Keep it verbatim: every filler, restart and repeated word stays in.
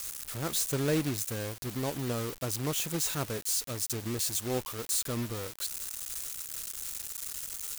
Perhaps the ladies there did not know as much of his habits as did Missus Walker at Scumberg's.